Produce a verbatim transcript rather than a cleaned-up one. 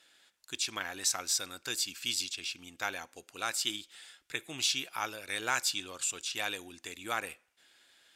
cât și mai ales al sănătății fizice și mentale a populației, precum și al relațiilor sociale ulterioare.